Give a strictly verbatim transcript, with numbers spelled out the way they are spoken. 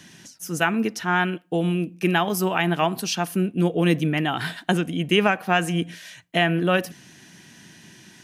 zusammengetan, um genau so einen Raum zu schaffen, nur ohne die Männer. Also die Idee war quasi, ähm, Leute